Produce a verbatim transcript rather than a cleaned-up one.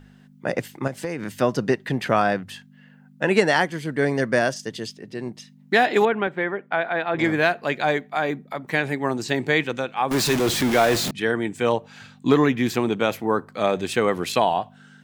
my my fave. It felt a bit contrived, and again, the actors were doing their best. It just it didn't. Yeah, it wasn't my favorite. I, I I'll give yeah. you that. Like I I I kind of think we're on the same page. I thought obviously those two guys, Jeremy and Phil, literally do some of the best work uh, the show ever saw.